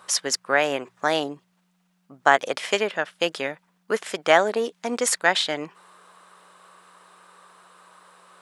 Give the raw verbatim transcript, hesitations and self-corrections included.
dress was gray and plain, but it fitted her figure with fidelity and discretion.